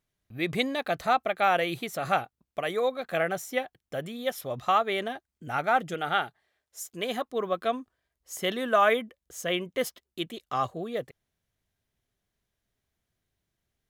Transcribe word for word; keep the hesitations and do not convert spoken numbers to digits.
विभिन्नकथाप्रकारैः सह प्रयोगकरणस्य तदीयस्वभावेन नागार्जुनः स्नेहपूर्वकं celluloid scientist इति आहूयते।